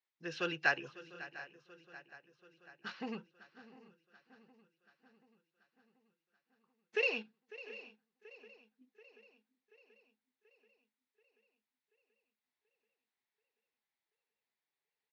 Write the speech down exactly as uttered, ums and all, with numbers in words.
De solitario. Sí.